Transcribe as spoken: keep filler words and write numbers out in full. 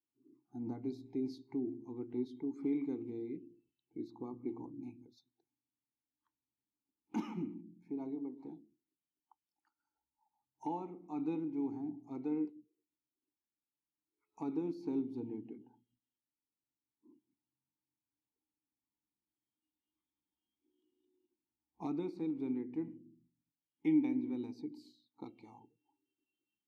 And that is test to. अगर test to fail कर गया ये तो इसको आप रिकॉर्ड नहीं कर सकते। फिर आगे बढ़ते हैं। और अदर जो हैं other other self generated, other self generated intangible assets का क्या होगा?